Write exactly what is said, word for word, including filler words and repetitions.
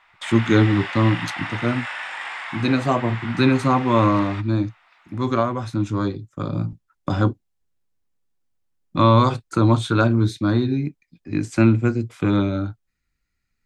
تشوك ياكل وبتاع، انت فاهم. الدنيا صعبة، الدنيا صعبة هناك. برج العرب أحسن شوية فبحب. اه رحت ماتش الأهلي والإسماعيلي السنة اللي فاتت في